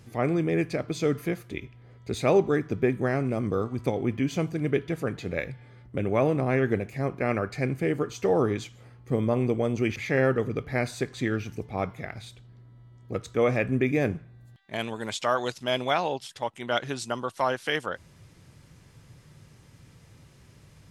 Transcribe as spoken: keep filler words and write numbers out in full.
finally made it to episode fifty. To celebrate the big round number, we thought we'd do something a bit different today. Manuel and I are going to count down our ten favorite stories from among the ones we shared over the past six years of the podcast. Let's go ahead and begin. And we're going to start with Manuel talking about his number five favorite.